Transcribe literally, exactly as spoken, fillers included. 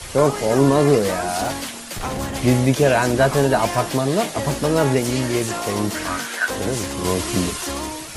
Yok olmaz o ya. Biz bir kere hani zaten de apartmanlar, apartmanlar zengin diye bir şey.